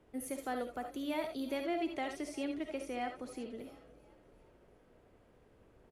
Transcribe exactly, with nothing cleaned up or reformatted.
encefalopatía y debe evitarse siempre que sea posible.